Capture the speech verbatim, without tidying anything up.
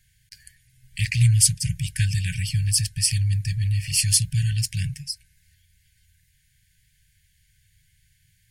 El clima subtropical de la región es especialmente beneficioso para las plantas.